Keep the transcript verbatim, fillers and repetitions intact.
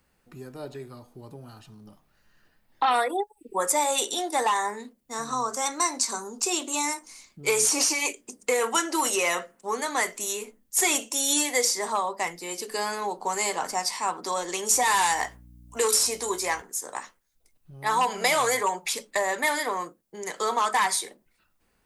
别的这个活动呀、什么的？呃，因为我在英格兰，然后我嗯在曼城这边，呃，嗯，其实呃温度也不那么低，最低的时候我感觉就跟我国内老家差不多，零下六七度这样子吧。然后没有那哦，种飘，呃，没有那种嗯鹅毛大雪。